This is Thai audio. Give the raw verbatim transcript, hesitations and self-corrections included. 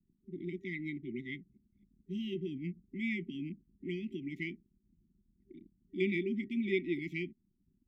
แล้วการเงินผมนะครับพ่อผมแม่ผมน้องผมนะครับเรียนไหนลูกที่ต้องเรียนอีกนะครับ